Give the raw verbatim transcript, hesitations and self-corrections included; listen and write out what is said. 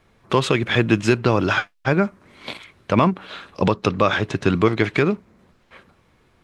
طاسه، اجيب حته زبده ولا حاجه. تمام. ابطل بقى حته البرجر كده،